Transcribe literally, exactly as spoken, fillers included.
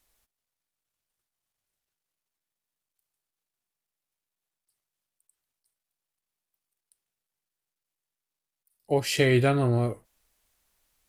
O şeyden ama